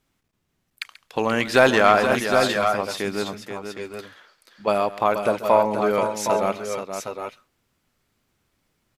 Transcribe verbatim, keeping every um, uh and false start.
Polonya güzel ya. Güzel, güzel ya. ya. Tavsiye ederim. Tavsiye ederim. Bayağı partiler falan oluyor. Sarar, sarar, sarar.